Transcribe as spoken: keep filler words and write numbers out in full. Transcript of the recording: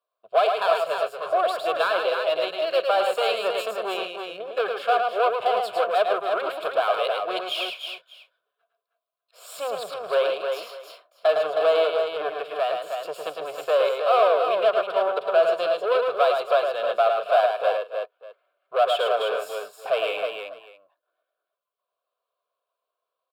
The White House has, of course, denied it, and they did it by saying that simply neither Trump or Pence were ever briefed about it, which seems great as a way of your defense to simply say, oh, we never told the president or the vice president about the fact that Russia was paying